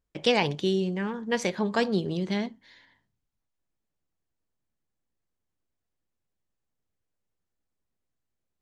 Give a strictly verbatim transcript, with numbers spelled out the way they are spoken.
cái đàn kia nó nó sẽ không có nhiều như thế.